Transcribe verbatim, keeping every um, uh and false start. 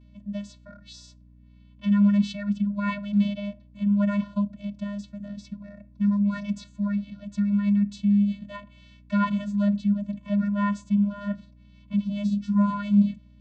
with this verse. And I want to share with you why we made it and what I hope it does for those who wear it. Number one, it's for you. It's a reminder to you that God has loved you with an everlasting love, and He is drawing you